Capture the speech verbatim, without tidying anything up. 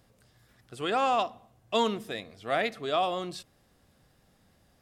Because we all own things, right? We all own